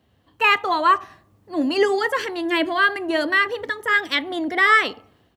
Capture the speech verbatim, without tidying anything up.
แก้ตัวว่าหนูไม่รู้ว่าจะทำยังไงเพราะว่ามันเยอะมากพี่ไม่ต้องจ้างแอดมินก็ได้